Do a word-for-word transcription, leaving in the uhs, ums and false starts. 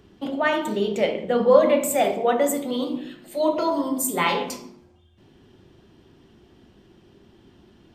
Quite later. The word itself, what does it mean? Photo means light.